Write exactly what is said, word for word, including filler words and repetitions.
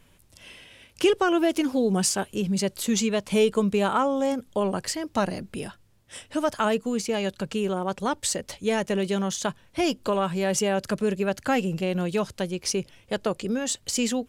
Kilpailuvietin huumassa ihmiset sysivät heikompia alleen ollakseen parempia. He ovat aikuisia, jotka kiilaavat lapset jäätelöjonossa, heikkolahjaisia, jotka pyrkivät kaikin keinoin johtajiksi ja toki myös sisu